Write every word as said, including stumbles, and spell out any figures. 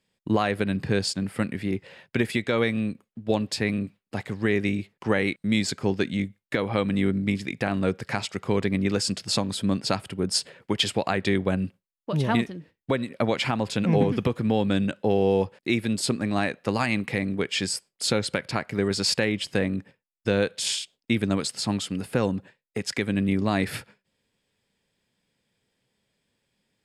live and in person in front of you. But if you're going wanting like a really great musical that you go home and you immediately download the cast recording and you listen to the songs for months afterwards, which is what I do when watch yeah. Hamilton. When I watch Hamilton mm-hmm. or The Book of Mormon or even something like The Lion King, which is so spectacular as a stage thing that even though it's the songs from the film, it's given a new life.